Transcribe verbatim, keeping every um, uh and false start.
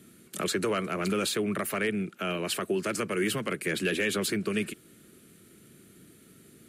El Cinto, a banda de ser un referent a les facultats de periodisme, perquè es llegeix el Cinto Niqui